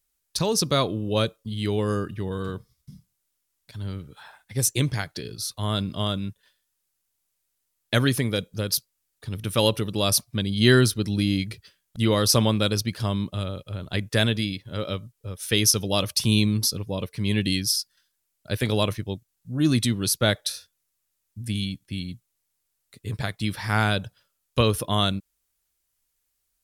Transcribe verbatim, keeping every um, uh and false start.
tell us about what your your kind of, I guess, impact is on on everything that that's kind of developed over the last many years with League. You are someone that has become a, an identity, a, a face of a lot of teams and a lot of communities. I think a lot of people really do respect the the impact you've had both on